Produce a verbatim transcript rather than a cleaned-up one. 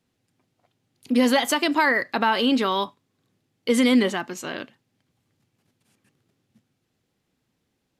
Because that second part about Angel isn't in this episode.